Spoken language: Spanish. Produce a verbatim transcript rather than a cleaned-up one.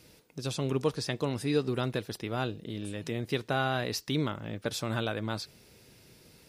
De hecho, son grupos que se han conocido durante el festival y le tienen cierta estima eh, personal, además.